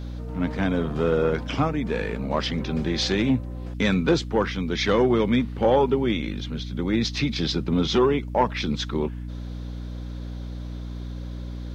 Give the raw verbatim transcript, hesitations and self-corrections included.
on a kind of uh, cloudy day in Washington, D C In this portion of the show, we'll meet Paul DeWeese. Mister DeWeese teaches at the Missouri Auction School.